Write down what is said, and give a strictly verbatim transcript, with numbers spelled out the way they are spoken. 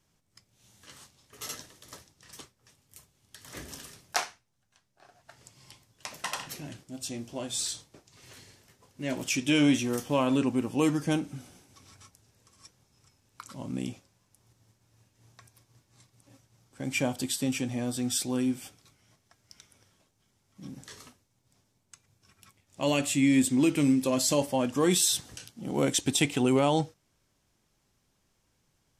Okay, that's in place. Now what you do is you apply a little bit of lubricant on the crankshaft extension housing sleeve. I like to use molybdenum disulfide grease. It works particularly well.